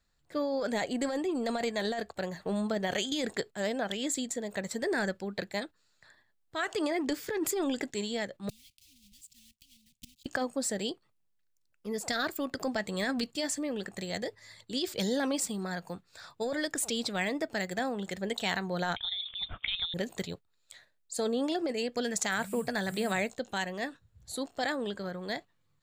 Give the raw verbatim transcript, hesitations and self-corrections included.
So இது வந்து இந்த மாதிரி நல்லா இருக்குது பாருங்கள், ரொம்ப நிறைய இருக்குது. அதாவது நிறைய சீட்ஸ் எனக்கு கிடச்சது, நான் அதை போட்டிருக்கேன். பார்த்தீங்கன்னா டிஃப்ரென்ஸே உங்களுக்கு தெரியாது. மொரிக்காவுக்கும் சரி இந்த ஸ்டார் ஃப்ரூட்டுக்கும் பார்த்தீங்கன்னா வித்தியாசமே உங்களுக்கு தெரியாது. லீஃப் எல்லாமே சேமாக இருக்கும். ஓரளவுக்கு ஸ்டேஜ் வளர்ந்த பிறகு தான் உங்களுக்கு இது வந்து கேரம்போலாங்கிறது தெரியும். ஸோ நீங்களும் இதே போல் இந்த ஸ்டார் ஃப்ரூட்டை நல்லபடியாக வளர்த்து பாருங்கள், சூப்பராக உங்களுக்கு வருங்க.